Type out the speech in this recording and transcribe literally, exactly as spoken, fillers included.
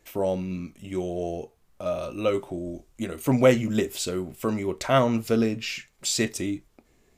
from your uh, local, you know, from where you live. So from your town, village, city,